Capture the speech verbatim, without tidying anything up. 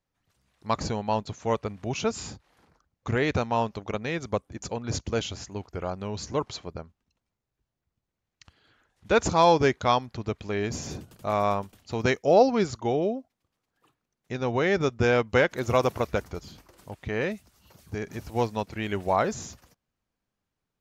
maximum amount of ward and bushes. Great amount of grenades, but it's only splashes. Look, there are no slurps for them. That's how they come to the place. Um, so they always go in a way that their back is rather protected. Okay, they, it was not really wise.